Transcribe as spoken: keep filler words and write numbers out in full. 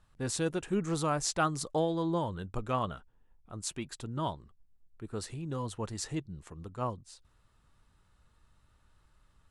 They say that Hoodrazai stands all alone in Pagana and speaks to none, because he knows what is hidden from the gods.